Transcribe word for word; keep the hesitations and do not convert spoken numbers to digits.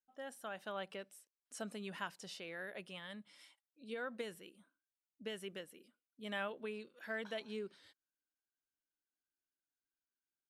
this, so I feel like it's something you have to share again. You're busy, busy, busy. You know, we heard that you